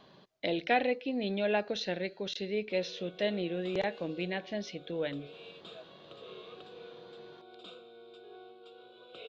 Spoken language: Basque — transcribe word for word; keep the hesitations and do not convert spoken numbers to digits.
Elkarrekin inolako zerikusirik ez zuten irudiak konbinatzen zituen.